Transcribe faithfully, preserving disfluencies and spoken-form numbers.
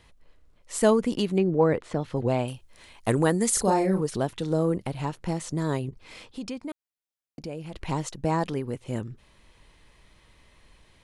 So the evening wore itself away, and when the squire was left alone at half past nine, he did not know the day had passed badly with him.